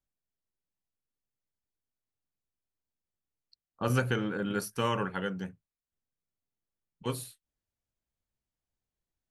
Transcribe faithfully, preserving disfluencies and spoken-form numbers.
قصدك ال- الستار والحاجات دي. بص،